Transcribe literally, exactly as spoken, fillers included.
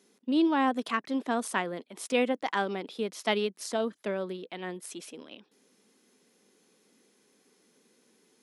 Meanwhile, the captain fell silent and stared at the element he had studied so thoroughly and unceasingly.